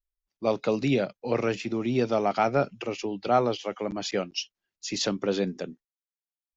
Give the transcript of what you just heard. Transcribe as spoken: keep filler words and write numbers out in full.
L'alcaldia o regidoria delegada resoldrà les reclamacions, si se'n presenten.